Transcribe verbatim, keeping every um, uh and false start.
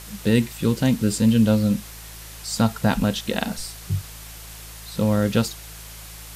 big fuel tank, this engine doesn't suck that much gas. So our adjust